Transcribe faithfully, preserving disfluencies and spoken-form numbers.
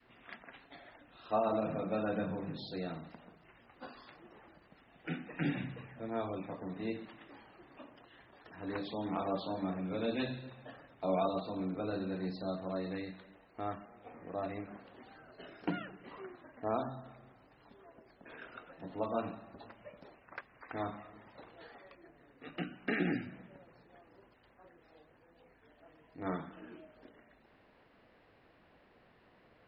خالف بلده في الصيام فما هو الحكم فيه؟ هل يصوم على صوم أهل بلده أو على صوم البلد الذي سافر إليه؟ ها إبراهيم؟ ها مطلقا؟ ها نعم